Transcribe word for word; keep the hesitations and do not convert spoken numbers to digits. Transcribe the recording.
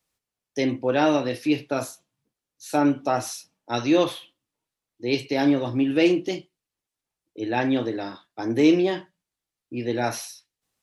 temporada de fiestas santas a Dios de este año dos mil veinte, el año de la pandemia y de las